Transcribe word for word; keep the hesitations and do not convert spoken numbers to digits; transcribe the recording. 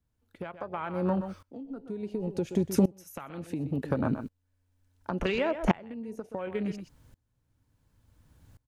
Körperwahrnehmung und natürliche Unterstützung zusammenfinden können. Andrea teilt in dieser Folge nicht